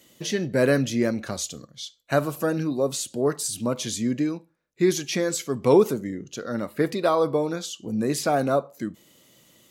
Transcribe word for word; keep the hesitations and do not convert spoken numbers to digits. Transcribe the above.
Attention BetMGM customers. Have a friend who loves sports as much as you do? Here's a chance for both of you to earn a fifty dollars bonus when they sign up through